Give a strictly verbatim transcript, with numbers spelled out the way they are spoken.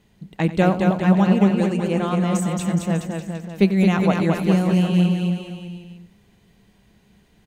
I don't, I, don't, I want you to really get on this in terms of figuring out what you're feeling.